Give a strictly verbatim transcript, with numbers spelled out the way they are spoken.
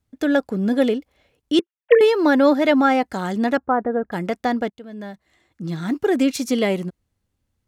ത്തുള്ള കുന്നുകളിൽ ഇത്രയും മനോഹരമായ കാൽനടപ്പാതകൾ കണ്ടെത്താൻ പറ്റുമെന്ന് ഞാൻ പ്രതീക്ഷിച്ചില്ലായിരുന്നു.